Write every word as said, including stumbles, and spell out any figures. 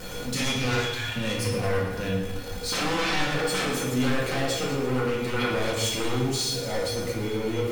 doing that makes it hard then. So I have a type of V R casters where we do live streams out to the community.